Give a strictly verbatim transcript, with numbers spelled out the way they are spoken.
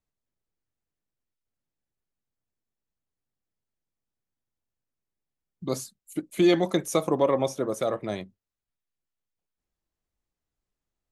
بس في في ممكن تسافروا بره مصر يبقى سعره حنين.